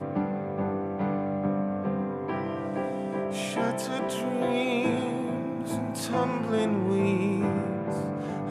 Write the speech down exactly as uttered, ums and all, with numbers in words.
Shattered dreams and tumbling weeds,